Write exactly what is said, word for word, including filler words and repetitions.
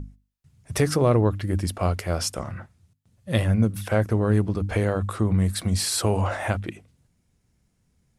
It takes a lot of work to get these podcasts done, and the fact that we're able to pay our crew makes me so happy.